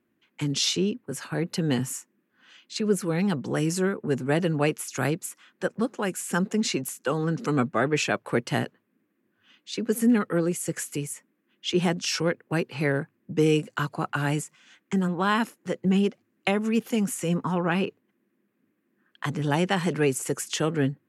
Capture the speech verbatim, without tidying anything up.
And she was hard to miss. She was wearing a blazer with red and white stripes that looked like something she'd stolen from a barbershop quartet. She was in her early sixties. She had short white hair, big aqua eyes, and a laugh that made everything seem all right. Adelaida had raised six children,